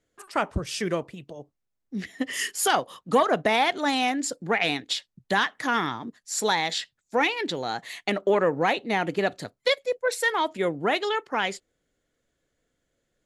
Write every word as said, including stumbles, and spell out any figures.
try prosciutto, people. So go to badlandsranch.com slash Frangela and order right now to get up to fifty percent off your regular price.